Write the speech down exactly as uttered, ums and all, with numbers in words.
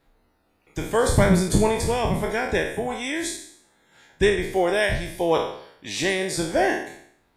The first fight was in twenty twelve. I forgot that. Four years? Then before that, he fought Jan Zivek.